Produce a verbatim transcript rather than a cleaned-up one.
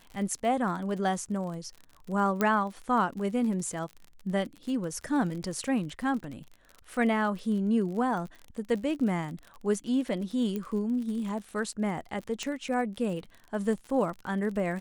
and sped on with less noise, while Ralph thought within himself that he was come into strange company, for now he knew well that the big man was even he whom he had first met at the churchyard gate of the thorp under Bear